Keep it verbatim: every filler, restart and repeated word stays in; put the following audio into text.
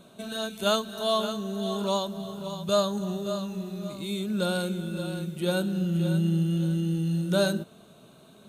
اتقوا ربهم إلى الجنة